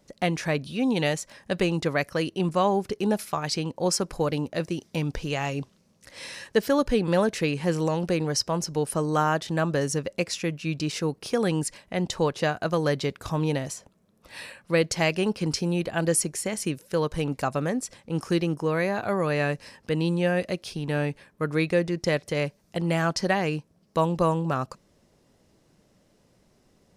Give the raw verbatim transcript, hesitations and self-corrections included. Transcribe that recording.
and trade unionists of being directly involved in the fighting or supporting of the M P A. The Philippine military has long been responsible for large numbers of extrajudicial killings and torture of alleged communists. Red tagging continued under successive Philippine governments, including Gloria Arroyo, Benigno Aquino, Rodrigo Duterte, and now today, Bongbong Marcos.